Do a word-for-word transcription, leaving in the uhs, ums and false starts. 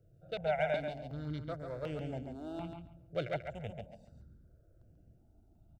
كتب على المضمون فهو غير مضمون، والعكس بالعكس.